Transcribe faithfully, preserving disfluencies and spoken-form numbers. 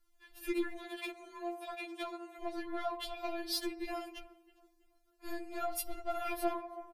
If anyone anymore fucking done was a roach that I see behind you. And now it's been about I found.